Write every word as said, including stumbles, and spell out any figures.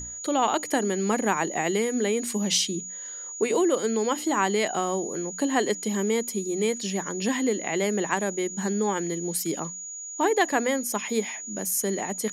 طلعوا أكتر من مرة على الإعلام لينفوا هالشي ويقولوا إنه ما في علاقة وإنه كل هالاتهامات هي ناتجة عن جهل الإعلام العربي بهالنوع من الموسيقى. وهيدا كمان صحيح، بس الاعتقاد